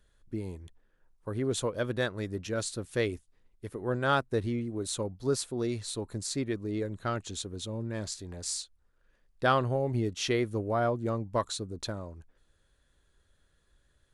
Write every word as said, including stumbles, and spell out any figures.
being, for he was so evidently the just of faith, if it were not that he was so blissfully, so conceitedly unconscious of his own nastiness. Down home he had shaved the wild young bucks of the town.